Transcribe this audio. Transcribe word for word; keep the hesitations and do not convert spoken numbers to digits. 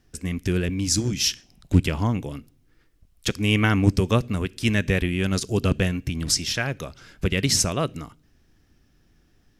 nem tőle mizújs kutya hangon? Csak némán mutogatna, hogy ki ne derüljön az odabenti nyuszisága? Vagy el is szaladna?